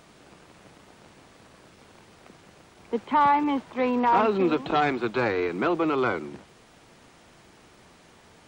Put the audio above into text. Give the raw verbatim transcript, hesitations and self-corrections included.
The time is three nineteen. Thousands of times a day in Melbourne alone.